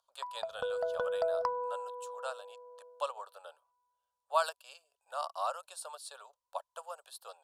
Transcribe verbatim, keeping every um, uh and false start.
ఆరోగ్య కేంద్రంలో ఎవరైనా నన్ను చూడాలని తిప్పలు పడుతున్నాను. వాళ్ళకి నా ఆరోగ్య సమస్యలు పట్టవు అనిపిస్తోంది.